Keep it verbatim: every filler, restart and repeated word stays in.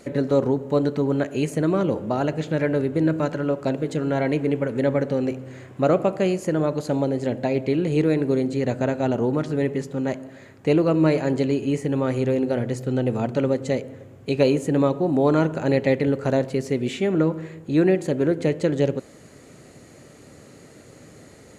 టైటిల్తో రూపొందుతూ ఉన్న ఈ సినిమాలో బాలకృష్ణ రెండు విభిన్న పాత్రలో కనిపించనున్నారని వినబ వినబడుతోంది. మరోపక్క ఈ సినిమాకు సంబంధించిన టైటిల్, హీరోయిన్ గురించి రకరకాల రూమర్స్ వినిపిస్తున్నాయి. తెలుగు అమ్మాయి అంజలి ఈ సినిమా హీరోయిన్గా నటిస్తుందని వార్తలు వచ్చాయి. ఇక ఈ సినిమాకు మోనార్క్ అనే టైటిల్ను ఖరారు చేసే విషయంలో యూనిట్ సభ్యులు చర్చలు జరుపుతారు.